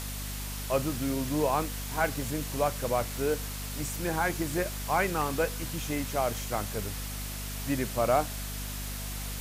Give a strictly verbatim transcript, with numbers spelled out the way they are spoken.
Adı duyulduğu an herkesin kulak kabarttığı, ismi herkese aynı anda iki şeyi çağrıştıran kadın. Biri para,